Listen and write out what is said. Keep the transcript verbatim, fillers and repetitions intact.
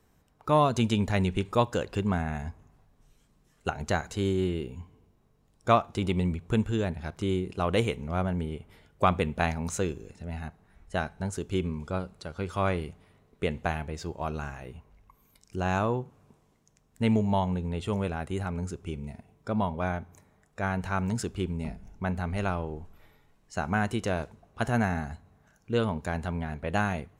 ก็จริงๆ TinyPix ก็เกิดขึ้นมาหลังจากที่ก็จริงๆเป็นเพื่อนๆนะครับที่เราได้เห็นว่ามันมีความเปลี่ยนแปลงของสื่อใช่ไหมครับจากหนังสือพิมพ์ก็จะค่อยๆเปลี่ยนแปลงไปสู่ออนไลน์แล้วในมุมมองหนึ่งในช่วงเวลาที่ทำหนังสือพิมพ์เนี่ยก็มองว่าการทำหนังสือพิมพ์เนี่ยมันทำให้เราสามารถที่จะพัฒนาเรื่องของการทำงานไปได้